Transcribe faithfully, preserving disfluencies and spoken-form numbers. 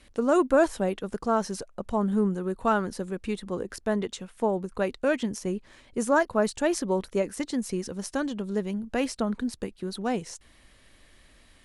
The low birth rate of the classes upon whom the requirements of reputable expenditure fall with great urgency is likewise traceable to the exigencies of a standard of living based on conspicuous waste.